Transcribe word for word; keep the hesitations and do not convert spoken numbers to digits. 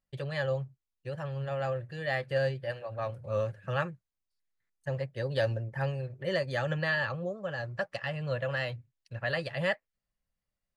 chơi chung với nhau luôn, kiểu thân lâu lâu cứ ra chơi chạy vòng vòng, ừ, thân lắm. Xong cái kiểu giờ mình thân đấy là vợ nôm na là ổng muốn gọi là tất cả những người trong này là phải lấy giải hết,